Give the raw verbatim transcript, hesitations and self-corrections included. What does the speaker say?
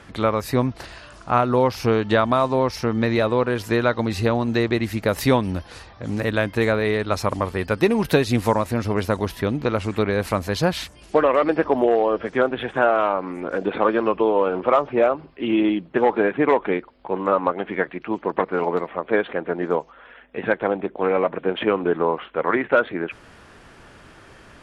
Declaración a los eh, llamados mediadores de la Comisión de Verificación eh, en la entrega de las armas de ETA. ¿Tienen ustedes información sobre esta cuestión de las autoridades francesas? Bueno, realmente como efectivamente se está desarrollando todo en Francia, y tengo que decirlo que con una magnífica actitud por parte del gobierno francés, que ha entendido exactamente cuál era la pretensión de los terroristas y de